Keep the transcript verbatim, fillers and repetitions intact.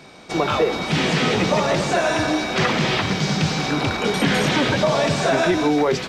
My dick. People always